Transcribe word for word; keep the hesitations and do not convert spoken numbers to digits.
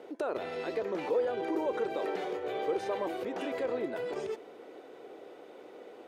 Nusantara akan menggoyang Purwokerto bersama Fitri Karlina.